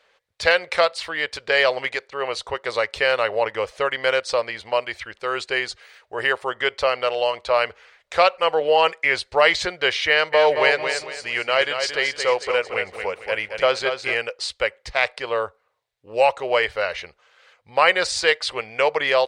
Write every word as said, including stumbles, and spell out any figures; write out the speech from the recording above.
ten cuts for you today. Let me get through them as quick as I can. I want to go thirty minutes on these Monday through Thursdays. We're here for a good time, not a long time. Cut number one is Bryson DeChambeau wins, wins the United, United States, States Open, Open at Wingfoot, Wingfoot, and he and does he does it in it. spectacular walk-away fashion. Minus six when nobody else